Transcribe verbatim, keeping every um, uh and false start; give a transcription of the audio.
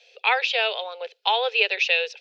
our show, along with all of the other shows